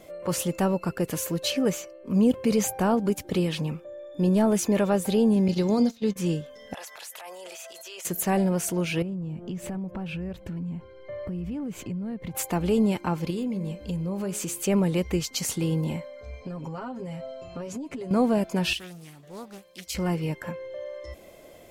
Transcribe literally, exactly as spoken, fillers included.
После того, как это случилось, мир перестал быть прежним. Менялось мировоззрение миллионов людей. Распространились идеи социального служения и самопожертвования. Появилось иное представление о времени и новая система летоисчисления. Но главное, возникли новые отношения Бога и человека.